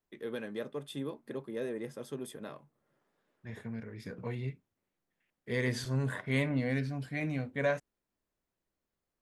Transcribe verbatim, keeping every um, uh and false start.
eh, bueno, enviar tu archivo, creo que ya debería estar solucionado. Déjame revisar. Oye, eres un genio, eres un genio. Gracias.